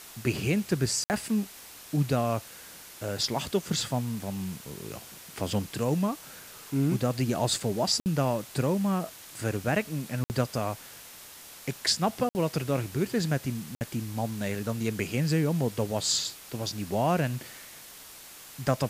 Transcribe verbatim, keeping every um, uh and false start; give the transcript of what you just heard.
begint te beseffen hoe dat uh, slachtoffers van, van, uh, ja, van zo'n trauma, mm. hoe dat die als volwassenen dat trauma verwerken en hoe dat dat... Ik snap wel wat er daar gebeurd is met die, met die man eigenlijk. Dan die in het begin zei, ja, maar dat was, dat was niet waar. En dat dat